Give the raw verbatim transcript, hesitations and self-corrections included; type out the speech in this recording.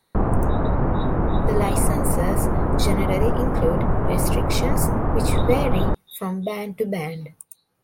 The licenses generally include restrictions which vary from band to band.